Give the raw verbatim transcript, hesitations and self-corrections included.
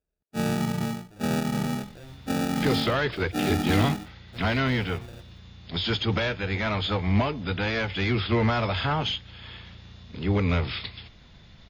I feel sorry for that kid, you know? I know you do. It's just too bad that he got himself mugged the day after you threw him out of the house. You wouldn't have